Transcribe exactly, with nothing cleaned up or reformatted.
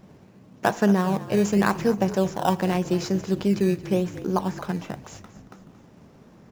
But for now, it is an uphill battle for organizations looking to replace lost contracts.